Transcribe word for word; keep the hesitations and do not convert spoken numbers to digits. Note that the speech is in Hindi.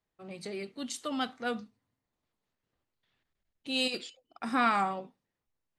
होनी चाहिए कुछ तो मतलब कि हाँ